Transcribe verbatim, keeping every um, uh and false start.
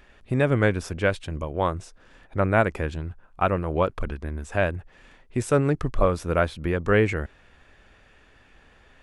He never made a suggestion but once, and on that occasion, I don't know what put it in his head, he suddenly proposed that I should be a brazier.